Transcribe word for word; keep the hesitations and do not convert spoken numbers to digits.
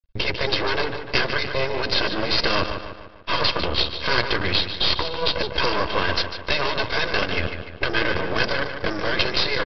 Keep things running, everything would suddenly stop. Hospitals, factories, schools, and power plants, they all depend on you. No matter the weather, emergency, or